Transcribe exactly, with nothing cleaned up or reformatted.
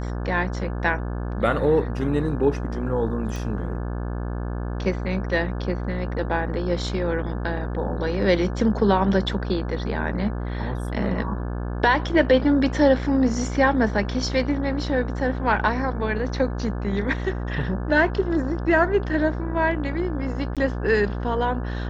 Gerçekten. Ben o cümlenin boş bir cümle olduğunu düşünmüyorum. Kesinlikle, kesinlikle ben de yaşıyorum e, bu olayı ve ritim kulağım da çok iyidir yani. Aa, süper. E, belki de benim bir tarafım müzisyen mesela keşfedilmemiş öyle bir tarafım var. Ayhan bu arada çok ciddiyim. Belki müzisyen bir tarafım var ne bileyim müzikle e, falan